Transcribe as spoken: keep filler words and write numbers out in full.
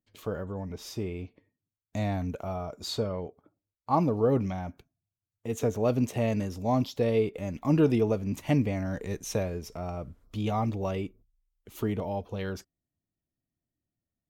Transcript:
for everyone to see. And uh, so on the roadmap, it says eleven ten is launch day, and under the eleven ten banner, it says uh, Beyond Light, free to all players.